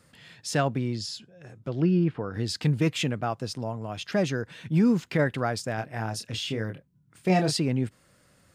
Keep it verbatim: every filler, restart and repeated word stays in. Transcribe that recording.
Selby's belief or his conviction about this long-lost treasure, you've characterized that as a shared fantasy, and you've